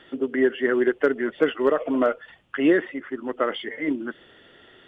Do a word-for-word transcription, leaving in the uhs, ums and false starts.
المندوبيه الجهويه للتربيه والسجل ورقم قياسي في المترشحين